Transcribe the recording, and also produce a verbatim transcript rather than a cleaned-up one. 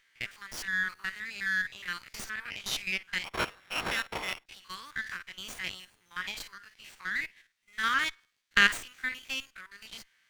influencer, whether you're, you know, it's not about Instagram, but hit up the people or companies that you've wanted to work with before, not asking for anything, but really just